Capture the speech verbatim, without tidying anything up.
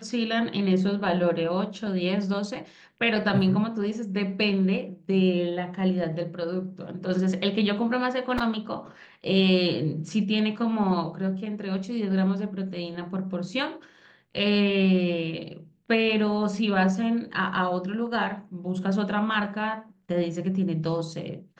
oscilan en esos valores, ocho, diez, doce, pero también, Ujú. como tú dices, depende de la calidad del producto. Entonces, el que yo compro más económico, eh, sí tiene como, creo que entre ocho y diez gramos de proteína por porción, eh, pero si vas en- a, a otro lugar, buscas otra marca, te dice que tiene doce.